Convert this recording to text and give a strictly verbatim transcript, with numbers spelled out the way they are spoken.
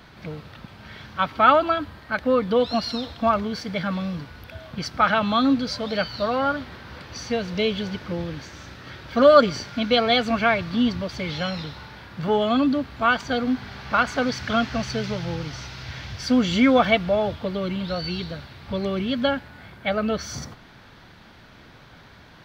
A fauna acordou com, sua, com a luz se derramando, esparramando sobre a flora seus beijos de cores. Flores embelezam jardins bocejando, voando pássaro, pássaros cantam seus louvores. Surgiu a rebol colorindo a vida, colorida ela nos